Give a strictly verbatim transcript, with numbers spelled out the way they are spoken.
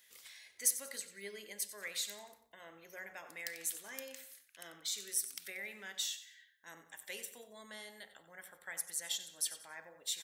This book is really inspirational. Um, you learn about Mary's life. Um, she was very much um, a faithful woman. One of her prized possessions was her Bible, which she